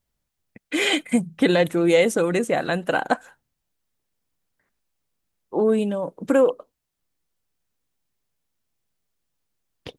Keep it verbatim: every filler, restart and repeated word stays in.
Que la lluvia de sobre sea la entrada. Uy, no, pero